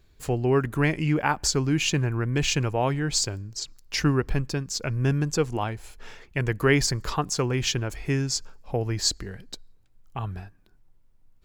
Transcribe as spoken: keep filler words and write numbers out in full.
For Lord, grant you absolution and remission of all your sins, true repentance, amendment of life, and the grace and consolation of his Holy Spirit. Amen.